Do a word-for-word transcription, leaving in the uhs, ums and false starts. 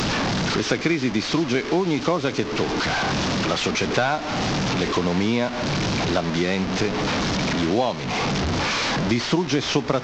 Questa crisi distrugge ogni cosa che tocca: la società, l'economia, l'ambiente, gli uomini. Distrugge soprattutto